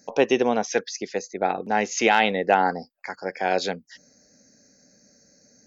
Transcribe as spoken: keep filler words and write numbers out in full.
Opet idemo na srpski festival, najsjajne dane, kako da kažem.